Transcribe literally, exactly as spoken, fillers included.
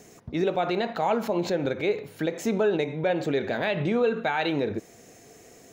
இதில் பார்த்தீங்கன்னா கால் ஃபங்க்ஷன் இருக்குது, ஃப்ளெக்சிபிள் நெக் பேண்ட் சொல்லியிருக்காங்க, டியூவல் பேரிங் இருக்குது.